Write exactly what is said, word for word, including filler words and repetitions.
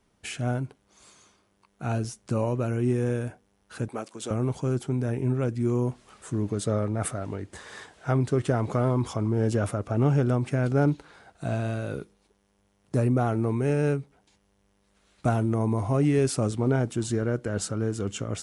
شن از دعا برای خدمتگزاران خودتون در این رادیو فروگذار نفرمایید. همینطور که همکارم خانم جعفرپناه اعلام کردن، در این برنامه برنامه های سازمان حج و زیارت در سال هزار و چهارصد